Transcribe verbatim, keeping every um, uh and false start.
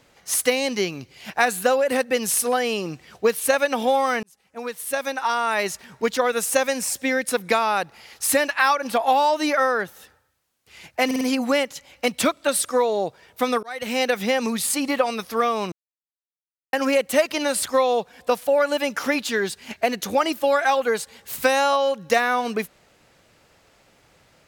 standing as though it had been slain, with seven horns and with seven eyes, which are the seven spirits of God, sent out into all the earth. And he went and took the scroll from the right hand of him who's seated on the throne. And when he had taken the scroll, the four living creatures and the twenty-four elders fell down before